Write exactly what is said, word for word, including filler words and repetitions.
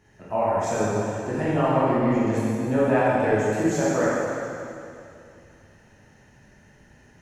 R. So depending on what you're using, just know that, that there's two separate